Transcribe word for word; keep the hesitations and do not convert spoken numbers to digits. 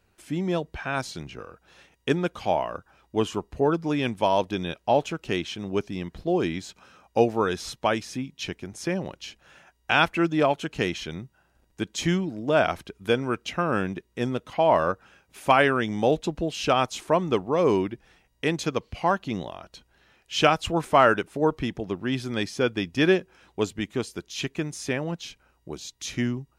female passenger in the car was reportedly involved in an altercation with the employees over a spicy chicken sandwich. After the altercation, the two left, then returned in the car, firing multiple shots from the road into the parking lot. Shots were fired at four people. The reason they said they did it was because the chicken sandwich was too